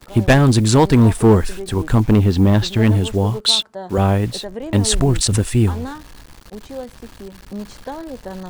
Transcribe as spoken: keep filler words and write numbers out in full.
He bounds exultingly forth to accompany his master in his walks, rides, and sports of the field. Училась стихи. Мечтает она